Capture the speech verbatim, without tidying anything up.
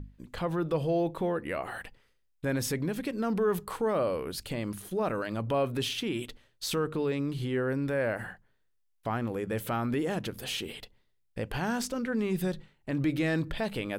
and covered the whole courtyard. Then a significant number of crows came fluttering above the sheet, circling here and there. Finally, they found the edge of the sheet. They passed underneath it and began pecking at